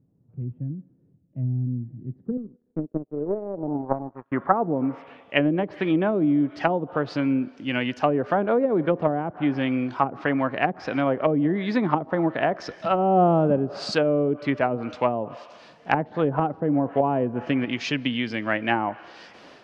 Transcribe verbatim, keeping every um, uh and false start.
application, and it's great, it's really well, and then you run into a few problems, and the next thing you know, you tell the person, you know, you tell your friend, oh yeah, we built our app using Hot Framework X, and they're like, oh, you're using Hot Framework X? Oh, that is so two thousand twelve. Actually, Hot Framework Y is the thing that you should be using right now.